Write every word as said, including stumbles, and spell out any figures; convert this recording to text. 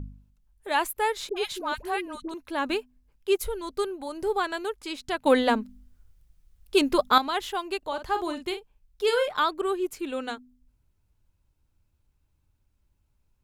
রাস্তার শেষ মাথার নতুন ক্লাবে কিছু নতুন বন্ধু বানানোর চেষ্টা করলাম, কিন্তু আমার সঙ্গে কথা বলতে কেউই আগ্রহী ছিল না।